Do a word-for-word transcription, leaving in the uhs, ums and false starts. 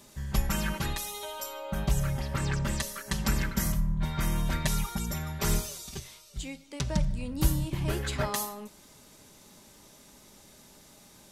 絕對不願意起床。